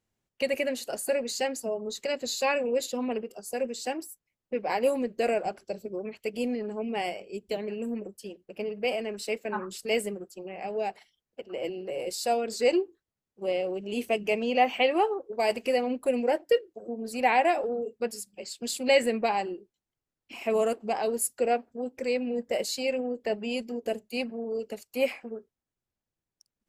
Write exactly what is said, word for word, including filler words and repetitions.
كده كده مش هتأثروا بالشمس. هو المشكلة في الشعر والوش، هما اللي بيتأثروا بالشمس، بيبقى عليهم الضرر اكتر، فبيبقوا محتاجين ان هما يتعمل لهم روتين. لكن الباقي انا مش شايفة انه صح. مش لازم روتين. هو ال- ال- الشاور جل و- والليفة الجميلة الحلوة، وبعد كده ممكن مرطب ومزيل عرق وبادي سبلاش. مش لازم بقى الحوارات بقى، وسكراب وكريم وتقشير وتبييض وترطيب وتفتيح و...